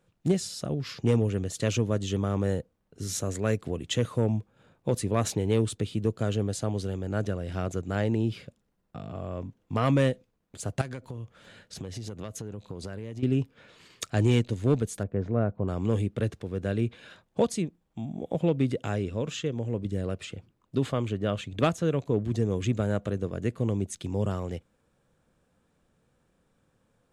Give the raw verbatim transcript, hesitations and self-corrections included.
Dnes sa už nemôžeme sťažovať, že máme sa zlé kvôli Čechom, hoci vlastne neúspechy dokážeme samozrejme naďalej hádzať na iných. A máme sa tak, ako sme si za dvadsať rokov zariadili a nie je to vôbec také zlé, ako nám mnohí predpovedali, hoci mohlo byť aj horšie, mohlo byť aj lepšie. Dúfam, že ďalších dvadsať rokov budeme už iba napredovať ekonomicky, morálne.